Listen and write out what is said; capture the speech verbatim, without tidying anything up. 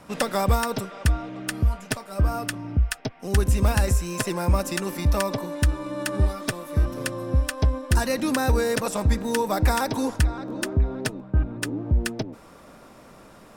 You talk about you want to talk about wetin my eye see, say my mouth no fit talk. I dey do my way, but some people over kaku.